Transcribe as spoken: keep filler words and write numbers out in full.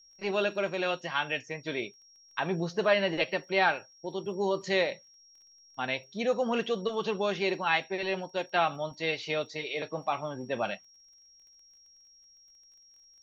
বলে করে ফেলে হচ্ছে হান্ড্রেড সেঞ্চুরি। আমি বুঝতে পারি না যে একটা প্লেয়ার কতটুকু হচ্ছে মানে কিরকম হলে চোদ্দ বছর বয়সে এরকম আইপিএল এর মতো একটা মঞ্চে সে হচ্ছে এরকম পারফরমেন্স দিতে পারে।